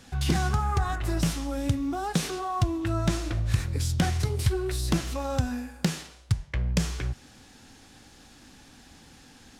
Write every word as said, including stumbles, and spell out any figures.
Can I ride this way much longer, expecting to survive?